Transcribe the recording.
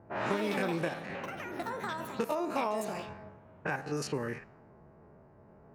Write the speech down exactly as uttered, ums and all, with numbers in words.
When are you coming back? The phone calls. The phone calls. Back to the story.